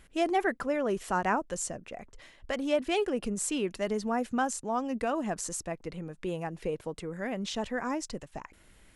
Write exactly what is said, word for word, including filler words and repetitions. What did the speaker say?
He had never clearly thought out the subject, but he had vaguely conceived that his wife must long ago have suspected him of being unfaithful to her and shut her eyes to the fact.